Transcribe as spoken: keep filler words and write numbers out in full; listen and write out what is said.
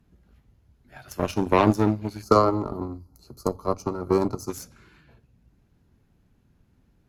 Ja, das war schon Wahnsinn, muss ich sagen. Ähm, ich habe es auch grad schon erwähnt, das ist